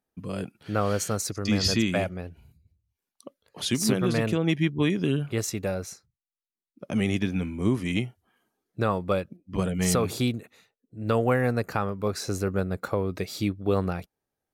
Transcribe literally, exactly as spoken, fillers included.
but no, that's not Superman. D C. That's Batman. Superman, Superman doesn't kill any people either. Yes, he does. I mean, he did in the movie. No, but but I mean, so he nowhere in the comic books has there been the code that he will not